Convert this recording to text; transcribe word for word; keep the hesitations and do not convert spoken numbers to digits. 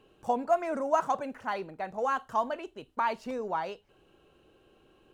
ผมก็ไม่รู้ว่าเขาเป็นใครเหมือนกันเพราะว่าเขาไม่ได้ติดป้ายชื่อไว้